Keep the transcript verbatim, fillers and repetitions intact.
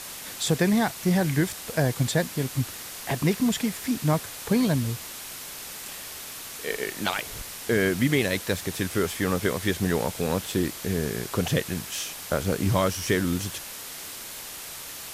Så den her, det her løft af kontanthjælpen, er den ikke måske fint nok på en eller anden måde? Øh, nej. Øh, vi mener ikke, der skal tilføres fire hundrede og femogfirs millioner kroner til øh, kontanthjælps, altså i højere sociale ydelser